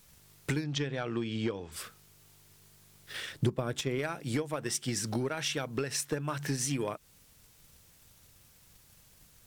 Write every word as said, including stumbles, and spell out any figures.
plângerea lui Iov. După aceea, Iov a deschis gura și a blestemat ziua.